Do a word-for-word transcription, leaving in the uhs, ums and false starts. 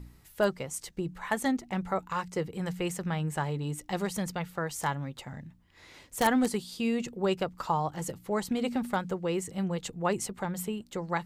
focused to be present and proactive in the face of my anxieties ever since my first Saturn return. Saturn was a huge wake-up call as it forced me to confront the ways in which white supremacy directly